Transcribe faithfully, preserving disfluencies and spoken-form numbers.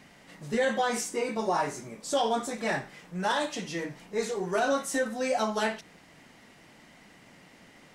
thereby stabilizing it. So once again, nitrogen is relatively electric.